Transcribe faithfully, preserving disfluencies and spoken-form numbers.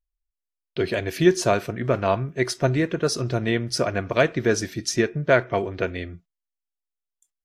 Durch eine Vielzahl von Übernahmen expandierte das Unternehmen zu einem breit diversifizierten Bergbauunternehmen.